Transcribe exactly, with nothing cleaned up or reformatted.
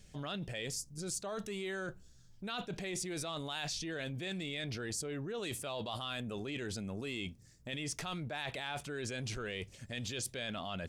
run pace. To start the year, not the pace he was on last year, and then the injury, so he really fell behind the leaders in the league, and he's come back after his injury and just been on a